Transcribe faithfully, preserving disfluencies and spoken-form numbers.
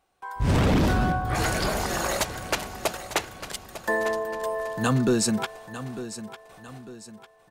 Numbers and numbers and numbers and